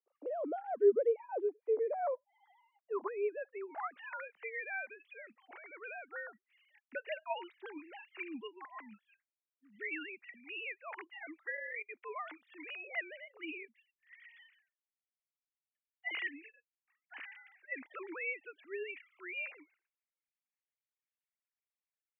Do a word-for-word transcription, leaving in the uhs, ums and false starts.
Well, not everybody has it figured out. The way that they work out it figured out is their point or whatever. But then also nothing belongs. Really, to me, it's all temporary. It belongs to me, and then it leaves. And in some ways, it's really freeing.